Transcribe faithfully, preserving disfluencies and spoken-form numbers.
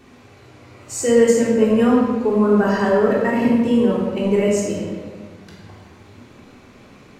Se desempeñó como embajador argentino en Grecia.